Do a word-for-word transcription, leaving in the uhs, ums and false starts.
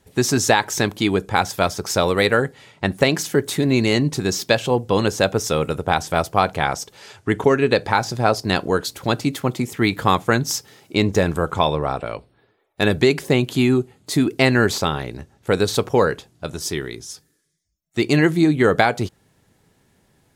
This is Zach Semke with Passivhaus Accelerator, and thanks for tuning in to this special bonus episode of the Passivhaus podcast, recorded at Passivhaus Network's twenty twenty-three conference in Denver, Colorado. And a big thank you to EnterSign for the support of the series. The interview you're about to hear